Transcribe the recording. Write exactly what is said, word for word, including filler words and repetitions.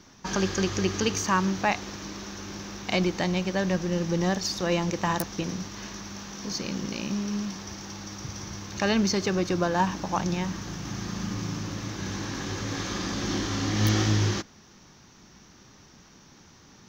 klik klik klik klik sampai editannya kita udah bener-bener sesuai yang kita harapin. Terus ini kalian bisa coba-cobalah pokoknya.